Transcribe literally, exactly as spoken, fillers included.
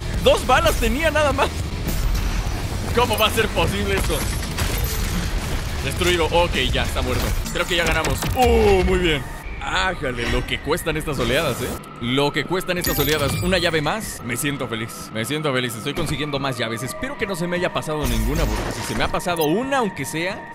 Dos balas tenía nada más. ¿Cómo va a ser posible esto? Destruido. Ok, ya, está muerto. Creo que ya ganamos. Uh, muy bien. Ájale, lo que cuestan estas oleadas, eh Lo que cuestan estas oleadas. Una llave más, me siento feliz. Me siento feliz, estoy consiguiendo más llaves. Espero que no se me haya pasado ninguna, porque si se me ha pasado una, aunque sea,